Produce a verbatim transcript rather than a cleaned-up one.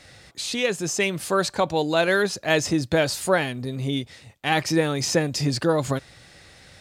She has the same first couple letters as his best friend, and he accidentally sent his girlfriend.